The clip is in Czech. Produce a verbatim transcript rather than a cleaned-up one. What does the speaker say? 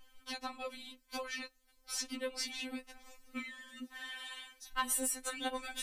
Tě tam baví toužit, si ti nemusí živit. Asi si tam neumím